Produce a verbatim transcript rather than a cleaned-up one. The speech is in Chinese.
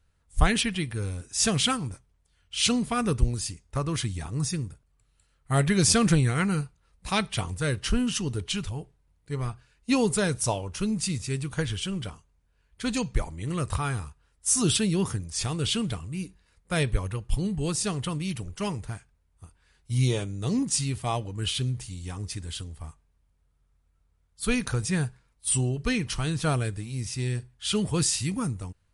凡是这个向上的生发的东西，它都是阳性的。而这个香椿芽呢，它长在春树的枝头，对吧？又在早春季节就开始生长，这就表明了它呀自身有很强的生长力，代表着蓬勃向上的一种状态啊，也能激发我们身体阳气的生发。所以可见祖辈传下来的一些生活习惯当中，